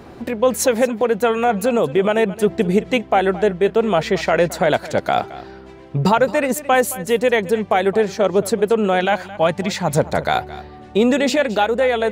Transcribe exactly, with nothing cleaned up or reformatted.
Triple seven পরিচালনার জন্য বিমানের চুক্তিভিত্তিক পাইলটদের বেতন মাসে সাড়ে ছয় লাখ টাকা। ভারতের স্পাইস জেটের একজন পাইলটের সর্বোচ্চ বেতন নয় লাখ পঁয়ত্রিশ হাজার টাকা। ইন্দোনেশিয়ার গারুদা